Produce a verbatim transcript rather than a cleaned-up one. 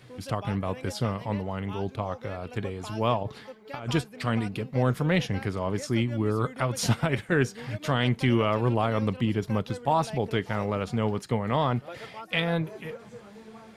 was talking about this uh, on the Wine and Gold Talk uh, today as well. Uh, just trying to get more information, because obviously we're outsiders trying to uh, rely on the beat as much as possible to kind of let us know what's going on. And it,